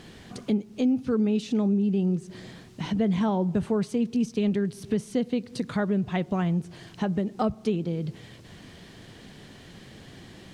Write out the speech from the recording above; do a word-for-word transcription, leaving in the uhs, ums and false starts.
And informational meetings have been held before safety standards specific to carbon pipelines have been updated